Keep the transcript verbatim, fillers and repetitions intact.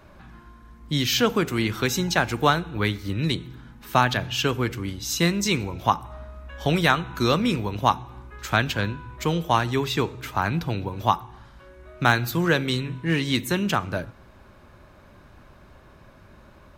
以社会主义核心价值观为引领，发展社会主义先进文化，弘扬革命文化，传承中华优秀传统文化，满足人民日益增长的